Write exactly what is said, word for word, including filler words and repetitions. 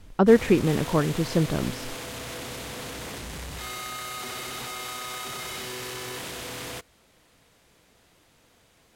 Other treatment according to symptoms.